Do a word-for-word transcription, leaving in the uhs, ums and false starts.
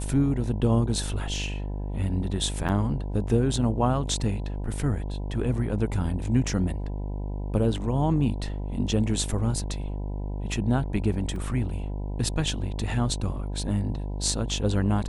food of the dog is flesh, and it is found that those in a wild state prefer it to every other kind of nutriment. But as raw meat engenders ferocity, it should not be given too freely, especially to house dogs and such as are not